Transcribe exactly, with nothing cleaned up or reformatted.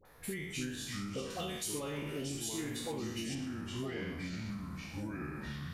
Creatures of unexplained or mysterious origin.